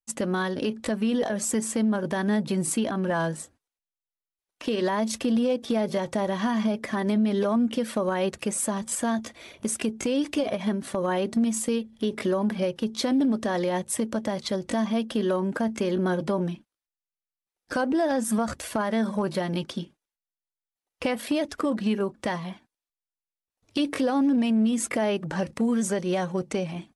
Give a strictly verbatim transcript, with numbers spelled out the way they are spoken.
इस्तेमाल एक तवील अरसे से मर्दाना जिनसी अमराज के इलाज के लिए किया जाता रहा है। खाने में लौंग के फ़वाइद के साथ साथ इसके तेल के अहम फ़वाइद में से एक लौंग है कि चंद मुतालियात से पता चलता है कि लौंग का तेल मर्दों में क़ब्ल अज़ वक्त फ़ारिग़ हो जाने की कैफियत को भी रोकता है। एक लौंग मैंगनीज़ का एक भरपूर ज़रिया होते हैं।